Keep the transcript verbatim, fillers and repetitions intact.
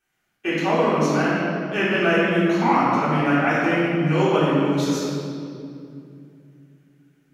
It totally was, man, and and, like, you can't, I mean, like, I think nobody moves as